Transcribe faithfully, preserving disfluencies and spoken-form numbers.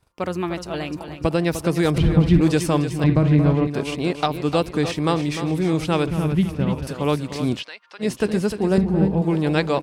porozmawiać o lęku. Badania wskazują, że młodzi ludzie są najbardziej neurotyczni, a w dodatku, jeśli mamy, jeśli mówimy już nawet stricte o psychologii klinicznej, to niestety zespół lęku ogólnionego